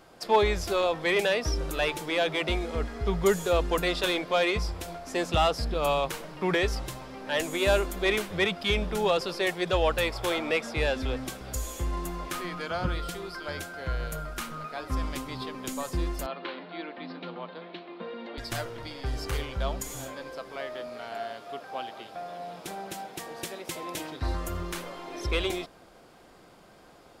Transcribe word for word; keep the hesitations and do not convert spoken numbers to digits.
Expo is uh, very nice. Like we are getting uh, two good uh, potential inquiries since last uh, two days, and we are very very keen to associate with the Water Expo in next year as well. See, there are issues like uh, calcium magnesium deposits or the impurities in the water, which have to be scaled down and then supplied in uh, good quality. Basically, scaling issues. Scaling issues.